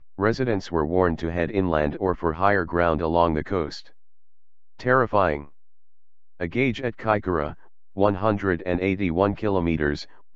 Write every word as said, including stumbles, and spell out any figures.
Residents were warned to head inland or for higher ground along the coast. Terrifying. A gauge at Kaikoura, one hundred eighty-one kilometers,